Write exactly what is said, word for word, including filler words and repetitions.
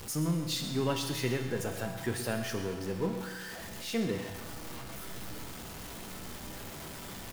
ısının yol açtığı şeyleri de zaten göstermiş oluyor bize bu. Şimdi